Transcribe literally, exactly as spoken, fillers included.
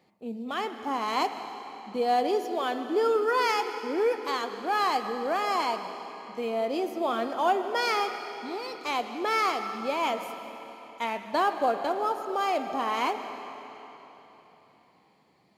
In my bag, there is one blue rag, rag, rag, rag. There is one old mag, mm, egg mag, yes. At the bottom of my bag,